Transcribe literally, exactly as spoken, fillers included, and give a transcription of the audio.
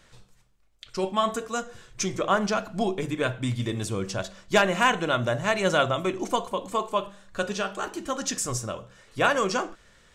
Çok mantıklı, çünkü ancak bu edebiyat bilgilerinizi ölçer. Yani her dönemden, her yazardan böyle ufak ufak ufak ufak katacaklar ki tadı çıksın sınavın. Yani hocam